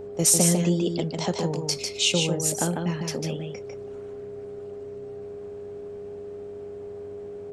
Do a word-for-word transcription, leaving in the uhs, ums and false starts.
the sandy and pebbled shores of that lake.